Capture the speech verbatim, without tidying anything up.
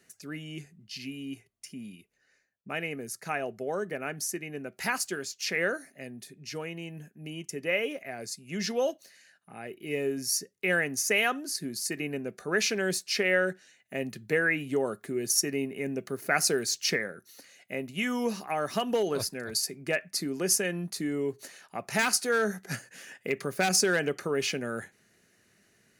three G T. My name is Kyle Borg, and I'm sitting in the pastor's chair, and joining me today, as usual, uh, is Aaron Sams, who's sitting in the parishioner's chair, and Barry York, who is sitting in the professor's chair. And you, our humble listeners, get to listen to a pastor, a professor, and a parishioner